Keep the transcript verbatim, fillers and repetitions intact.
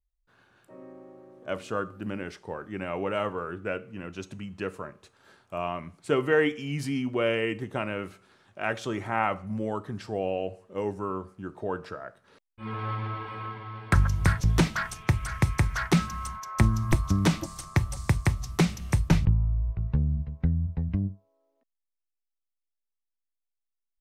F sharp diminished chord, you know, whatever, that, you know, just to be different. Um, so very easy way to kind of actually have more control over your chord track.